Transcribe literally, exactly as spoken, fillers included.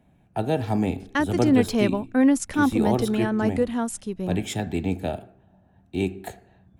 अगर हमें At the dinner table, Ernest complimented me on my good housekeeping. परीक्षा देने का एक